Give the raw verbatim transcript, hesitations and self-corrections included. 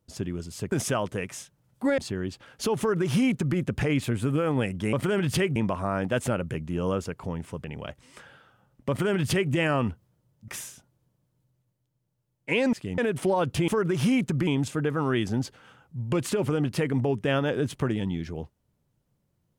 City was a six. The Celtics. Great series. So for the Heat to beat the Pacers, they're only a game. But for them to take a game behind, that's not a big deal. That was a coin flip anyway. But for them to take down and game and it flawed team for the Heat to beams for different reasons, but still for them to take them both down, that's pretty unusual.